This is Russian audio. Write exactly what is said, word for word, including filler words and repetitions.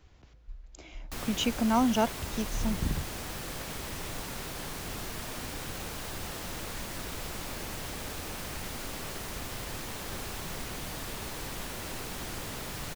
включи канал жар птица